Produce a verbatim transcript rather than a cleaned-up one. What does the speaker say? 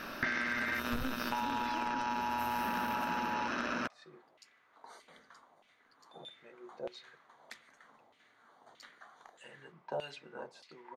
Sí. Maybe that's it. And it does, but that's the